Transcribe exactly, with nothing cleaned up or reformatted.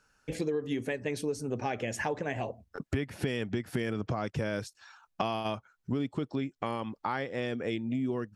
Thanks for the review. Thanks for listening to the podcast. How can I help? Big fan, big fan of the podcast. Uh, really quickly, um, I am a New York